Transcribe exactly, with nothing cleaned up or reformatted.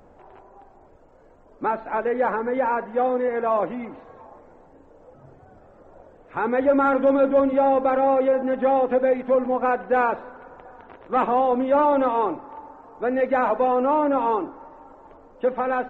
مسئله همه ادیان الهی است. همه مردم دنیا برای نجات بیت المقدس و حامیان آن و نگهبانان آن که فلسطین